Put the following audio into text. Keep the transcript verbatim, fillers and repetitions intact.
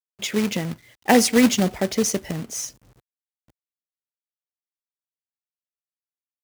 each region as regional participants.